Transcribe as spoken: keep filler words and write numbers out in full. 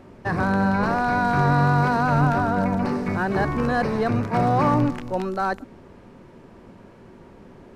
អាណិតរៀមផងគុំដាច់